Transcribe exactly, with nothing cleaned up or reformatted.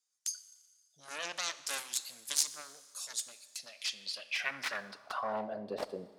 We're all about those invisible cosmic connections that transcend time and distance.